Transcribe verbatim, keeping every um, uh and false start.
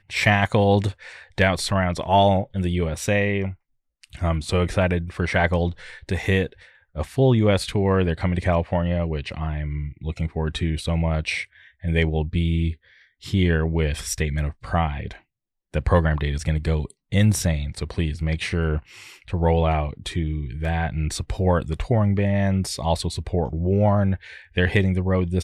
Shackled. Doubt surrounds all in the U S A. I'm so excited for Shackled to hit a full U S tour. They're coming to California, which I'm looking forward to so much. And they will be here with Statement of Pride. The program date is going to go insane. So please make sure to roll out to that and support the touring bands. Also support Warren. They're hitting the road this